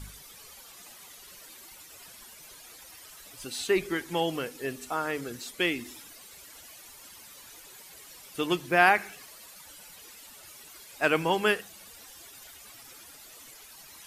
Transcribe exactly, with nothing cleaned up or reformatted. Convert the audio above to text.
It's a sacred moment in time and space to look back at a moment